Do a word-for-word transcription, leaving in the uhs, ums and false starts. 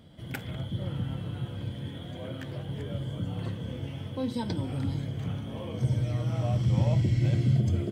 Poi si annoda.